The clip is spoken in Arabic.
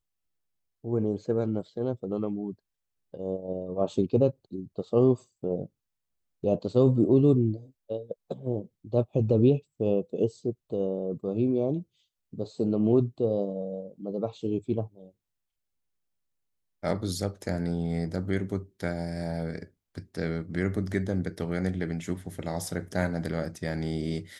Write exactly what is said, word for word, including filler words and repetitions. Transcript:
ونسيبها لنفسنا فده نمرود. آه وعشان كده التصرف، آه يعني التصرف بيقولوا إن آه ذبح الذبيح في, في قصة آه إبراهيم يعني، بس النمرود آه ما ذبحش غير فينا إحنا يعني. اه بالظبط، يعني ده بيربط آه، بت- بيربط جدا بالطغيان اللي بنشوفه في العصر بتاعنا دلوقتي يعني.